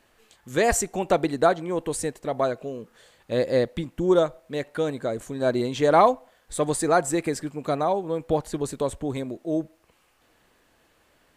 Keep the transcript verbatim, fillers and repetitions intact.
Versa e contabilidade, New Auto Center trabalha com é, é, pintura, mecânica e funilaria em geral. Só você lá dizer que é inscrito no canal, não importa se você torce pro Remo ou